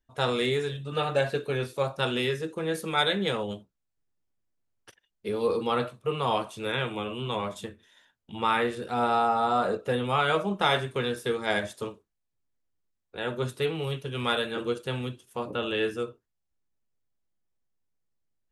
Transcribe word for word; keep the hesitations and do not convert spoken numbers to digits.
Fortaleza, do Nordeste eu conheço Fortaleza e conheço Maranhão. Eu, eu moro aqui pro norte, né? Eu moro no norte. Mas ah, eu tenho maior vontade de conhecer o resto. Né? Eu gostei muito de Maranhão, gostei muito de Fortaleza.